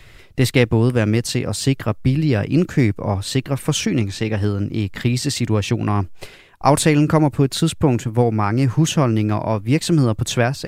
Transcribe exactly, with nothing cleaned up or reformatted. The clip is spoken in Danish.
Det skal både være med til at sikre billigere indkøb og sikre forsyningssikkerheden i krisesituationer. Aftalen kommer på et tidspunkt, hvor mange husholdninger og virksomheder på tværs